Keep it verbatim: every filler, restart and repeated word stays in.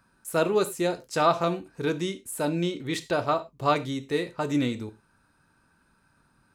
ಸರ್ವಸ್ಯ ಚಾಹಂ ಹೃದಿ ಸನ್ನಿವಿಷ್ಟಃ ಭಾಗೀತೆ ಹದಿನೈದು.